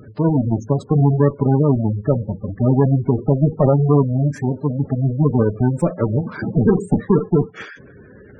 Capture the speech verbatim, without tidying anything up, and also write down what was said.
Pues me estás poniendo a prueba y me encanta, porque obviamente estás disparando en un ciertos mecanismos de defensa, ¿no?